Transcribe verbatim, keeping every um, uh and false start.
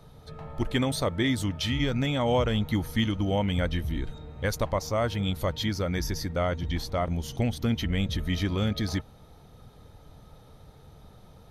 Porque não sabeis o dia nem a hora em que o Filho do Homem há de vir. Esta passagem enfatiza a necessidade de estarmos constantemente vigilantes e